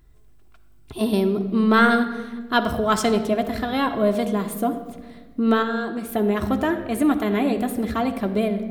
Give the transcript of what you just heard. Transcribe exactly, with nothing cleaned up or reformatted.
מה הבחורה שאני עוקבת אחריה אוהבת לעשות, מה משמח אותה, איזה מתנה היא הייתה שמחה לקבל.